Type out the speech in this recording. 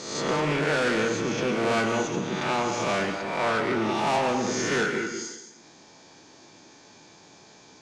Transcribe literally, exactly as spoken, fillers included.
Some areas within the Rhinoceros town site are in Holland series.